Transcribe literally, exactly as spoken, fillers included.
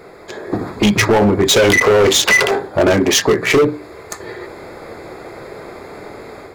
each one with its own price and own description.